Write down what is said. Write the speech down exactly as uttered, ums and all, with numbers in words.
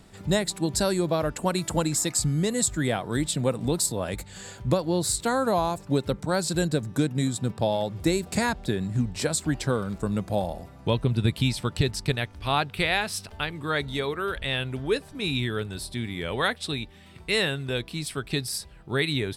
Next, we'll tell you about our twenty twenty-six ministry outreach and what it looks like, but we'll start off with the president of Good News Nepal, Dave Captain, who just returned from Nepal. Welcome to the Keys for Kids Connect podcast. I'm Greg Yoder, and with me here in the studio, we're actually in the Keys for Kids radio